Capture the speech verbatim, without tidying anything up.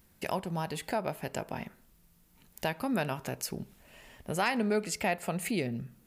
automatisch Körperfett dabei. Da kommen wir noch dazu. Das ist eine Möglichkeit von vielen.